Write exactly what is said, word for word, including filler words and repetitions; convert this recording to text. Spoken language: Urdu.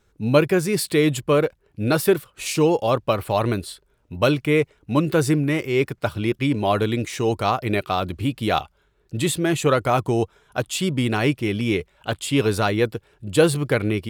مرکزی اسٹیج پر نہ صرف شو اور پرفارمنس بلکہ منتظم نے ایک تخلیقی ماڈلنگ شو کا انعقاد بھی کیا جس میں شرکاء کو اچھی بینائی کے لیے اچھی غذائیت جذب کرنے کی